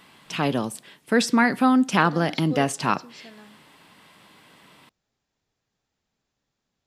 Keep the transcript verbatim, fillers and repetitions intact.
titles for smartphone, tablet, and desktop.